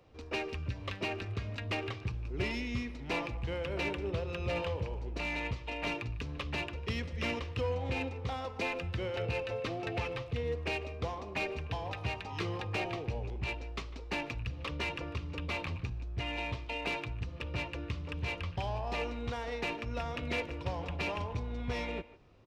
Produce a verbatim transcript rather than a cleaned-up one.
Leave my girl alone. If you don't have a girl, go and get one of your own. All night long you come from me.